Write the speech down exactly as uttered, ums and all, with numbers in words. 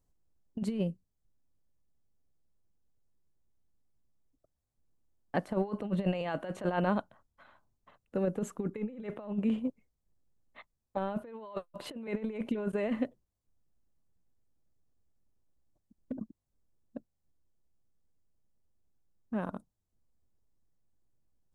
जी। अच्छा, वो तो मुझे नहीं आता चलाना। तो मैं तो स्कूटी नहीं ले पाऊंगी। हाँ, फिर वो ऑप्शन मेरे लिए क्लोज है। हाँ।